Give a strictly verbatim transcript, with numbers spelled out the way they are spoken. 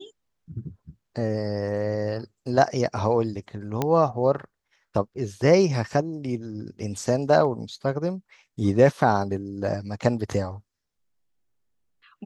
آه لا، يا هقول لك اللي هو حوار. طب ازاي هخلي الانسان ده او المستخدم يدافع عن المكان بتاعه؟